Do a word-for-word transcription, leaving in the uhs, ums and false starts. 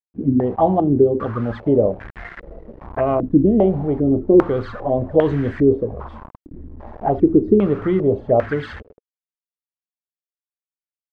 in the online build of the Mosquito. Uh, today we're going to focus on closing the fuselage. As you could see in the previous chapters,